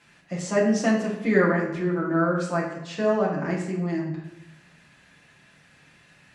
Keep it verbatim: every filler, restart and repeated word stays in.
A sudden sense of fear ran through her nerves like the chill of an icy wind.